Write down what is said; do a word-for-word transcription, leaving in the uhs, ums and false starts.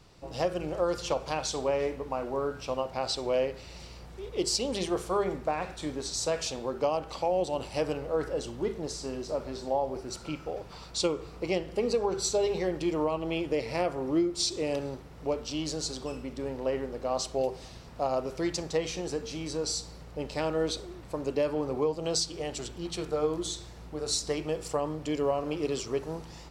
Heaven and earth shall pass away, but my word shall not pass away. It seems he's referring back to this section where God calls on heaven and earth as witnesses of his law with his people. So again, things that we're studying here in Deuteronomy, they have roots in what Jesus is going to be doing later in the gospel. Uh, the three temptations that Jesus encounters from the devil in the wilderness, he answers each of those with a statement from Deuteronomy. It is written.